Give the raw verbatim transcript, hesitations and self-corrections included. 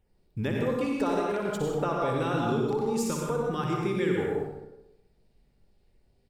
Networking કાર્યક્રમ છોડતા પહેલા લોકોની સંપર્ક માહિતી મેળવો.